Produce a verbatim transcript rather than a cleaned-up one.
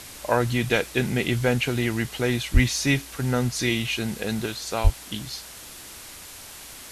argued that it may eventually replace received pronunciation in the Southeast.